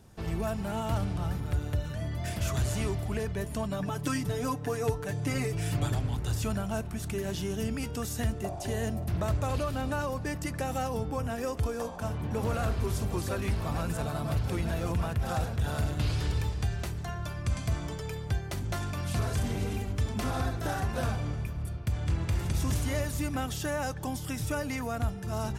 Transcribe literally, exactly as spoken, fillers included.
Choisi au couler béton na matoi na yo po yo kate. Ba lamentation nanga plus que ya Jérémie to Saint-Étienne. Ba pardon nanga obeti kara obona yo koyoka. Lorola kosuko sali kanzala na matoi na yo matata. Choisi matata. Souci Jésus marchait à construction liwananga.